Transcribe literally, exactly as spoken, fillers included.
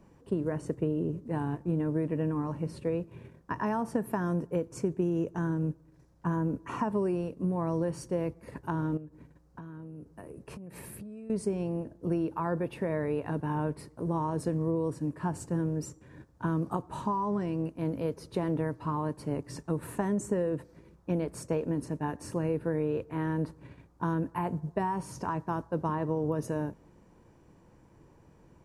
key recipe, uh, you know, rooted in oral history. I, I also found it to be um, um, heavily moralistic, um, um, confusingly arbitrary about laws and rules and customs, um, appalling in its gender politics, offensive in its statements about slavery, and um, at best, I thought the Bible was a